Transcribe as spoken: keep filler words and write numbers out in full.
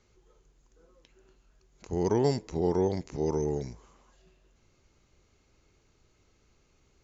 пурум пурум пурум